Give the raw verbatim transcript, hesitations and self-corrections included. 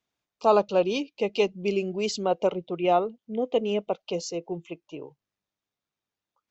Cal aclarir que aquest bilingüisme territorial no tenia per què ser conflictiu.